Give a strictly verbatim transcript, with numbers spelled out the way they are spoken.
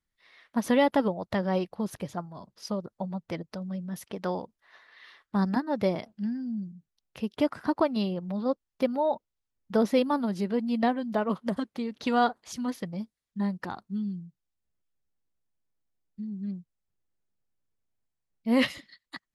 まあ、それは多分お互い、コウスケさんもそう思ってると思いますけど、まあ、なので、うん、結局過去に戻っても、どうせ今の自分になるんだろうなっていう気はしますね。なんか、うん。うんうん。え、